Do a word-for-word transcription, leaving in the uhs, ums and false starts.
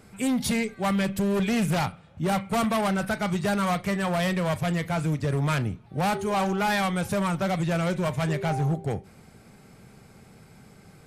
Nchi wametuuliza ya kwamba wanataka vijana wa Kenya waende wafanye kazi Ujerumani. Watu wa Ulaya wamesema wanataka vijana wetu wafanye kazi huko.